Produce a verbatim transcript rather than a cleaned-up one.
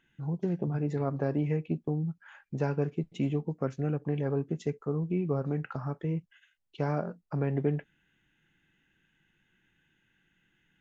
हो तो ये तुम्हारी जवाबदारी है कि तुम जा करके चीज़ों को पर्सनल अपने लेवल पे चेक करो कि गवर्नमेंट कहाँ पे क्या अमेंडमेंट